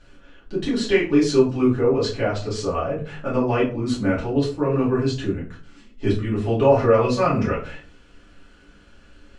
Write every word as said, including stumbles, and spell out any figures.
The too stately Silvluca was cast aside, and the light loose mantle was thrown over his tunic. His beautiful daughter Alessandra